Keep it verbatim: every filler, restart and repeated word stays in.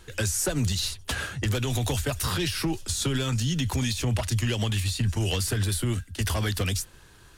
samedi. Il va donc encore faire très chaud ce lundi, des conditions particulièrement difficiles pour celles et ceux qui travaillent en extérieur.